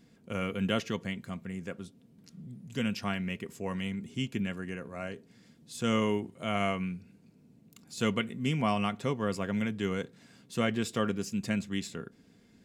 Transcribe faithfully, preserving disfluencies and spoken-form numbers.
an industrial paint company that was going to try and make it for me. He could never get it right. So, um, so, but meanwhile, in October, I was like, I'm going to do it. So I just started this intense research.